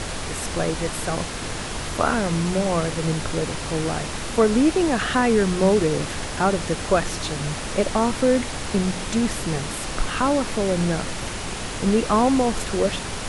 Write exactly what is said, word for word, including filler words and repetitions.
displayed itself far more than in political life. For leaving a higher motive out of the question, it offered inducements powerful enough in the almost worshipful